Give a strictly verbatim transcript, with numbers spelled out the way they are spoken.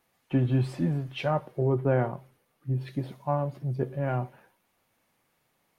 Did you see the chap over there, with his arms in the air?